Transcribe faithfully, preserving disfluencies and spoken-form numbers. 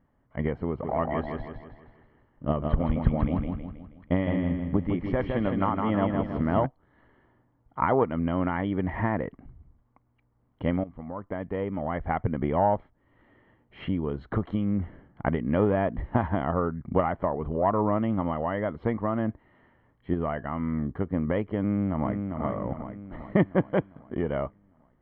I guess it was August of twenty twenty. And with the exception of not being able to smell, I wouldn't have known I even had it. Came home from work that day. My wife happened to be off. She was cooking. I didn't know that. I heard what I thought was water running. I'm like, why you got the sink running? She's like, I'm cooking bacon. I'm like, oh, I'm like, you know.